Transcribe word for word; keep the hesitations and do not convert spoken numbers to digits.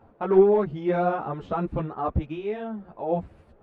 Hallo, hier am Stand von A P G auf